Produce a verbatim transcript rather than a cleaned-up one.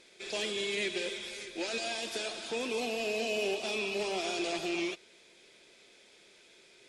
طيب ولا تأكلوا أموالهم